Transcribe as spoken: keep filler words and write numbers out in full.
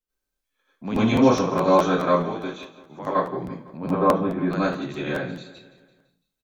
Мы не можем продолжать работать в вакууме. Мы должны признать эти реальности.